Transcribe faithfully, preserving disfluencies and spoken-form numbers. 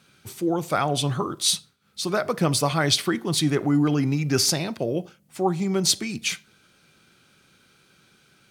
four thousand hertz. So that becomes the highest frequency that we really need to sample for human speech.